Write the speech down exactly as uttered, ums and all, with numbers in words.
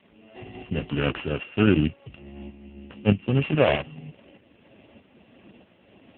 Simply access three and finish it off.